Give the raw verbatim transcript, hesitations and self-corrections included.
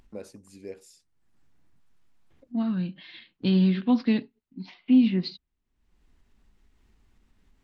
assez diverses. Ouais, ouais. Et je pense que si je